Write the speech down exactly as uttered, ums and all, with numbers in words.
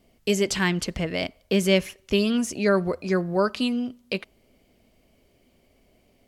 is it time to pivot? Is if things you're you're working